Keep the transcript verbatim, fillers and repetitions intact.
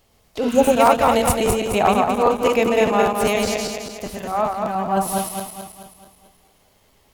Und die Frage kann ich jetzt nicht beantworten. Gehen wir mal zuerst der Frage nach, was